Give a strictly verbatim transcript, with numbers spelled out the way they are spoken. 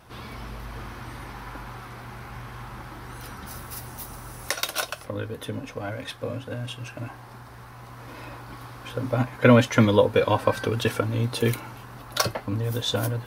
Probably a bit too much wire exposed there, so I'm just going to push that back. I can always trim a little bit off afterwards if I need to on the other side of